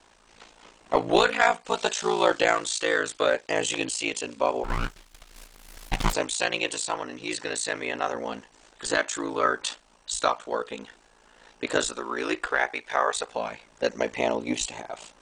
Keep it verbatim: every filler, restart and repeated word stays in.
I would have put the Truler downstairs, but as you can see, it's in bubble wrap. Because I'm sending it to someone, and he's going to send me another one. Because that TrueAlert stopped working. Because of the really crappy power supply that my panel used to have.